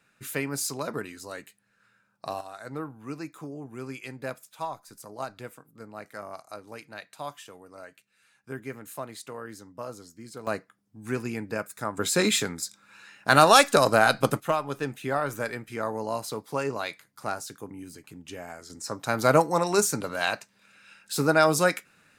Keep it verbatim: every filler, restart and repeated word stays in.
famous celebrities, like, uh, and they're really cool, really in-depth talks. It's a lot different than like a, a late night talk show where like they're giving funny stories and buzzes. These are like really in-depth conversations. And I liked all that, but the problem with N P R is that N P R will also play like classical music and jazz. And sometimes I don't want to listen to that. So then I was like,